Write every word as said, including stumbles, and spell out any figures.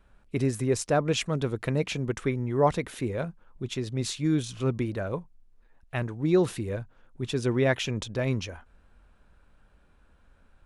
It is the establishment of a connection between neurotic fear, which is misused libido, and real fear, which is a reaction to danger.